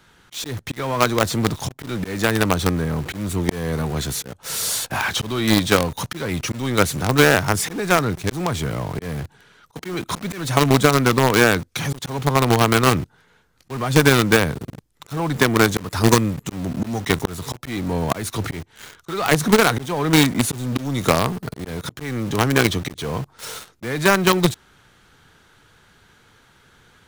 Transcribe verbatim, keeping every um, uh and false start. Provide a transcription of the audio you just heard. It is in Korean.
혹시 비가 와가지고 아침부터 커피를 네 잔이나 마셨네요. 빈속에라고 하셨어요. 아, 저도 이 저 커피가 이 중독인 것 같습니다. 하루에 한 세네 잔을 계속 마셔요. 예. 커피 커피 때문에 잠을 못 자는데도 예 계속 작업하거나 뭐 하면은 뭘 마셔야 되는데 칼로리 때문에 좀 단 건 좀 못 먹겠고 그래서 커피 뭐 아이스 커피 그래도 아이스 커피가 낫겠죠. 얼음이 있어서 녹으니까 예 카페인 좀 함유량이 적겠죠. 네 잔 정도.